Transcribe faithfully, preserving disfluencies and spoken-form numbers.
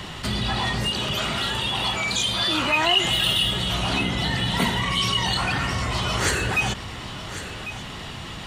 You guys?